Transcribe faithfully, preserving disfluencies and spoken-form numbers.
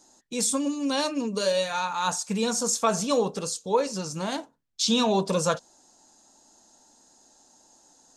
Isso não, né, não- é, a- as crianças faziam outras coisas, né? Tinham outras